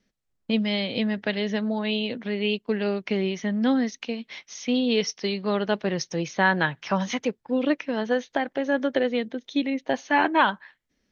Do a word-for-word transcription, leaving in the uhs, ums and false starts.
Y me, y me parece muy ridículo que dicen, no, es que sí, estoy gorda, pero estoy sana. ¿Cómo se te ocurre que vas a estar pesando trescientos kilos y estás sana?